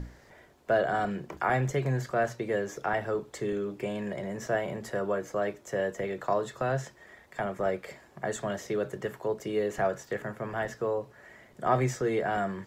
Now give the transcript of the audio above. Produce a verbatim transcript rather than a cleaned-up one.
But um, I'm taking this class because I hope to gain an insight into what it's like to take a college class. Kind of like, I just want to see what the difficulty is, how it's different from high school. And obviously, um,